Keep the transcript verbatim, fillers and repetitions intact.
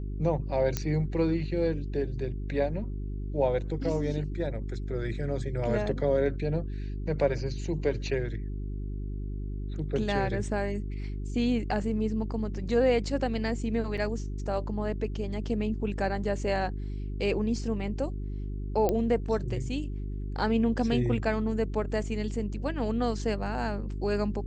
No, haber sido un prodigio del, del, del piano o haber tocado bien el piano, pues prodigio no, sino haber Claro. tocado bien el piano, me parece súper chévere, súper Claro, chévere. ¿sabes? Sí, así mismo como tú. Yo de hecho también así me hubiera gustado como de pequeña que me inculcaran ya sea eh, un instrumento o un deporte, Sí, ¿sí? A mí nunca me sí, inculcaron un deporte así en el sentido, bueno, uno se va, juega un poco